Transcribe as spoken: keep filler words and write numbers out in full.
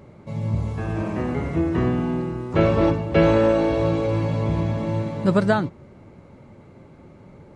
Dobar dan.